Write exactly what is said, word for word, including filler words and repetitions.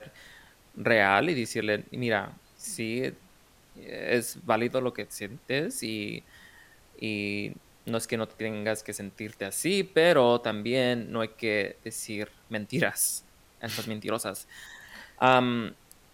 real y decirle, mira, sí, es válido lo que sientes y, y no es que no tengas que sentirte así, pero también no hay que decir mentiras, estas mentirosas. Am,